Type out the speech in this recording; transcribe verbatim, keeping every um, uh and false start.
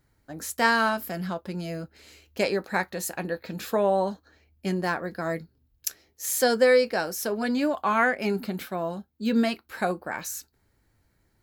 staff and helping you get your practice under control in that regard. So there you go. So when you are in control, you make progress.